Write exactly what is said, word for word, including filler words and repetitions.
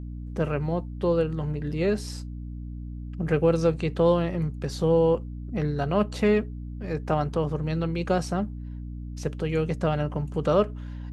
terremoto del dos mil diez. Recuerdo que todo empezó en la noche, estaban todos durmiendo en mi casa, excepto yo que estaba en el computador,